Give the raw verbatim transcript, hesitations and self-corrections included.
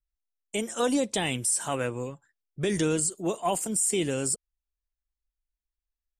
In earlier times, however, builders were often sailors.